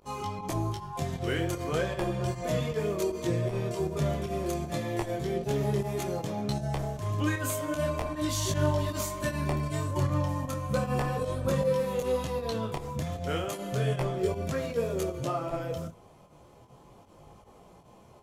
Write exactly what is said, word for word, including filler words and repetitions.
We're playing the video game, we're playing every day. Please let me show you standing room very well. Unveil your real life.